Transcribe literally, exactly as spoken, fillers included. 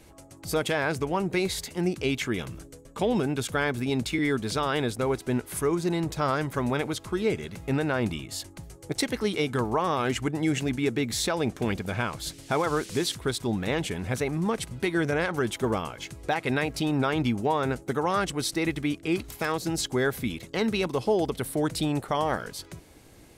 such as the one based in the atrium. Coleman describes the interior design as though it's been frozen in time from when it was created in the nineties. Typically, a garage wouldn't usually be a big selling point of the house. However, this Crystal Mansion has a much bigger than average garage. Back in nineteen ninety-one, the garage was stated to be eight thousand square feet and be able to hold up to fourteen cars.